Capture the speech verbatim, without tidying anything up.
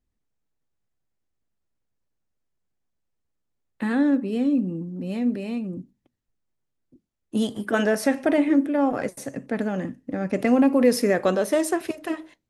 Ah, bien, bien, bien. Y, y cuando haces, por ejemplo, es- perdona, ya va, que tengo una curiosidad, cuando haces esas fiestas